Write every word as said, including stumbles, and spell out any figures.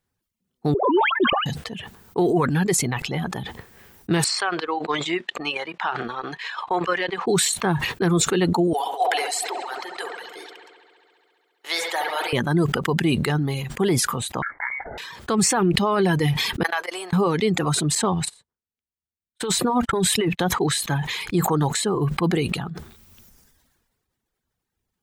Hon och ordnade sina kläder. Mössan drog hon djupt ner i pannan. Hon började hosta när hon skulle gå och blev stående dubbelvikt. Vidar var redan uppe på bryggan med poliskostad. De samtalade, men Adeline hörde inte vad som sades. Så snart hon slutat hosta gick hon också upp på bryggan.